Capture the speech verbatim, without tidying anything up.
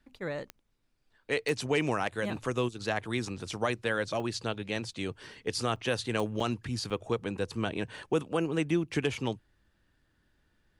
accurate. It's way more accurate, yeah. and for those exact reasons, it's right there. It's always snug against you. It's not just you know one piece of equipment that's you know with when when they do traditional